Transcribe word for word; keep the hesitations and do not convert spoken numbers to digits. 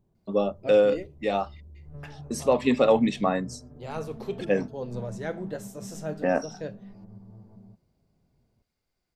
Aber okay. äh, ja, es war auf jeden Fall auch nicht meins. Ja, so Kuddelgruppe und sowas. Ja gut, das, das ist halt so ja. eine Sache.